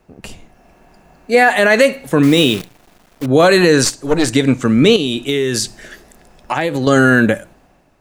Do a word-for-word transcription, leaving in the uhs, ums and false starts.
Yeah, and I think for me, what it is, what is given for me is I've learned